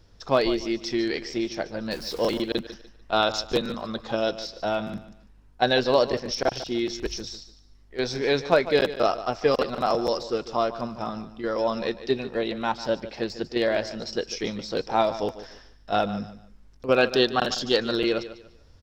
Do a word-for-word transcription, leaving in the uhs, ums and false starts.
it's quite easy to exceed track limits or even uh, spin on the curbs. Um, and there's a lot of different strategies, which was it was it was quite good. But I feel like no matter what sort of tire compound you're on, it didn't really matter because the D R S and the slipstream was so powerful. Um, but I did manage to get in the lead.